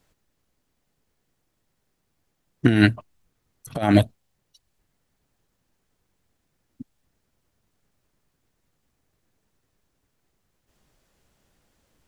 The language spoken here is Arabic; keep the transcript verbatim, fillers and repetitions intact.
امم فاهمك.